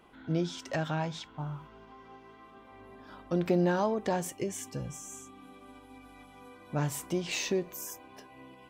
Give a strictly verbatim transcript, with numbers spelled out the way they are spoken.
nicht erreichbar. Und genau das ist es, was dich schützt